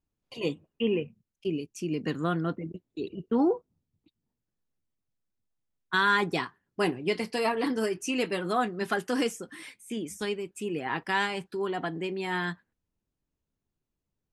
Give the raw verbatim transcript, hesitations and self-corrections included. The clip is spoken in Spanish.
Chile, Chile, Chile, Chile, perdón, no te dije. ¿Y tú? Ah, ya. Bueno, yo te estoy hablando de Chile, perdón, me faltó eso. Sí, soy de Chile. Acá estuvo la pandemia.